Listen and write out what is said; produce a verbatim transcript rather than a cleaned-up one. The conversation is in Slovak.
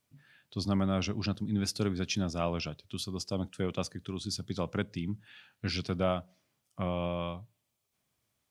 To znamená, že už na tom investorovi začína záležať. Tu sa dostávame k tvojej otázke, ktorú si sa pýtal predtým, že teda uh,